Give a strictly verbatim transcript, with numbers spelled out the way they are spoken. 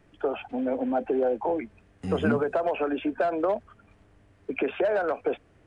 en, en materia de COVID. Entonces uh-huh. lo que estamos solicitando es que se hagan los